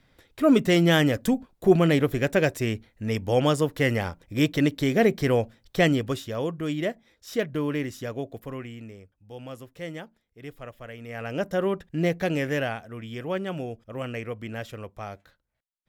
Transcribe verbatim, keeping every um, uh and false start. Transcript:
Kilomita inyanya tu kuma Nairobi gatagati ni Bomas of Kenya. Giki ni kigarikiro kia nyimbo cia unduire cia nduriri cia guku bururi-ini. Bomas of Kenya iri barabara-ini ya Lang'ata Road ne kang'ethera rurie rwa nyamu rwa Nairobi National Park.